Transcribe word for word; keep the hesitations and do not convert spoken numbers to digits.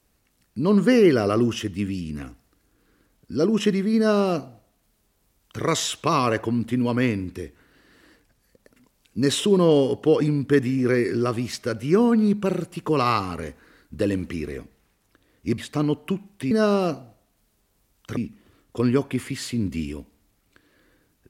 non vela la luce divina. La luce divina traspare continuamente. Nessuno può impedire la vista di ogni particolare dell'empireo. E stanno tutti con gli occhi fissi in Dio.